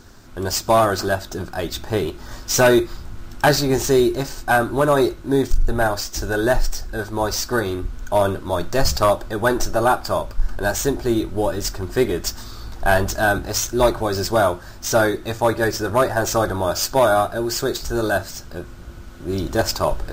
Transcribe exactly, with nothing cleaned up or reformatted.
and the spire is left of H P. So as you can see, if um, when I moved the mouse to the left of my screen on my desktop, it went to the laptop, and that's simply what is configured. And um, it's likewise as well. So if I go to the right hand side of my Aspire, it will switch to the left of the desktop.